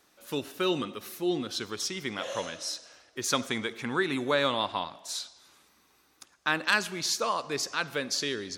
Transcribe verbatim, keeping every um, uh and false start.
fulfillment, the fullness of receiving that promise is something that can really weigh on our hearts. And as we start this Advent series,